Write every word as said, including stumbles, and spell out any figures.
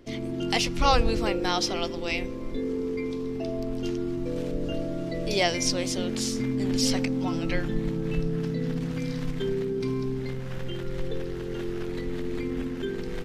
I should probably move my mouse out of the way. Yeah, this way, so it's in the second monitor.